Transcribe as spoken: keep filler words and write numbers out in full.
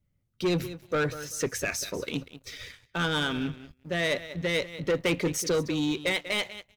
give birth successfully, um, that that that they could still be, and,